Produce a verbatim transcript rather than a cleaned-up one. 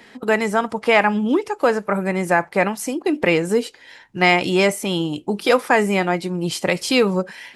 Organizando porque era muita coisa para organizar, porque eram cinco empresas, né? E assim, o que eu fazia no administrativo